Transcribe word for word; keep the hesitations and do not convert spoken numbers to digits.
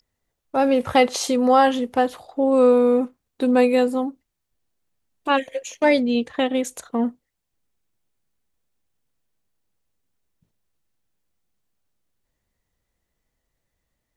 Ouais, mais près de chez moi, j'ai pas trop euh, de magasins. Enfin, le choix, il est très restreint.